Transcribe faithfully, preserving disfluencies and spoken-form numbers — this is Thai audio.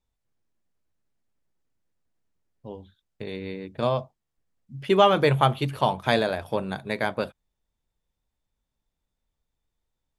โอเคก็พี่ว่ามันเป็นความคิดของใครหลายๆคนนะในการเปิด